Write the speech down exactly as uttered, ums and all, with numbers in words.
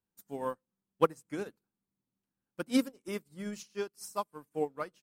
for what is good. But even if you should suffer for righteousness,